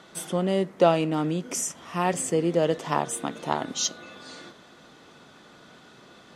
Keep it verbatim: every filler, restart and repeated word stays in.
داستان داینامیکس هر سری داره ترسناکتر میشه.